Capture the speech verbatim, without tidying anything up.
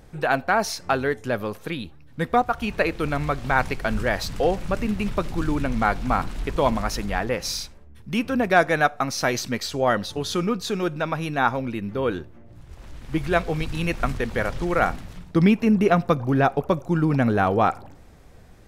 The Antas Alert Level three. Nagpapakita ito ng magmatic unrest o matinding pagkulo ng magma. Ito ang mga senyales. Dito nagaganap ang seismic swarms o sunod-sunod na mahinahong lindol. Biglang umiinit ang temperatura. Tumitindi ang pagbula o pagkulo ng lawa.